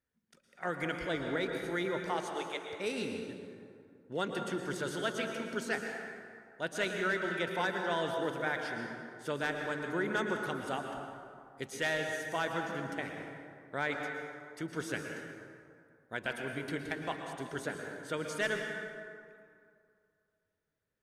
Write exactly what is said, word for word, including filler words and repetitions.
are going to play rate-free or possibly get paid one to two percent. So let's say two percent. Let's say you're able to get five hundred dollars worth of action so that when the green number comes up, it says five hundred ten, right? two percent. Right, that would be ten bucks, two percent. So instead of